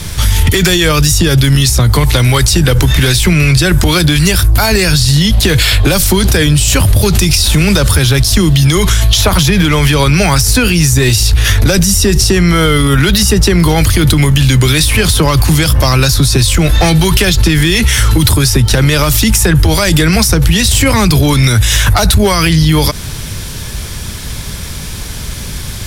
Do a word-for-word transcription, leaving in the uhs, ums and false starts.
Et d'ailleurs, d'ici à deux mille cinquante, la moitié de la population mondiale pourrait devenir allergique. La faute à une surprotection, d'après Jackie Obino, chargé de l'environnement à Cerizay. La dix-septième, euh, le dix-septième Grand Prix automobile de Bressuire sera couvert par l'association Embocage T V. Outre ses caméras fixes, elle pourra également s'appuyer sur un drone. À Thouars, il y aura